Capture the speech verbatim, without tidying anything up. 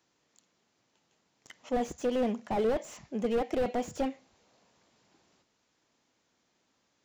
властелин колец две крепости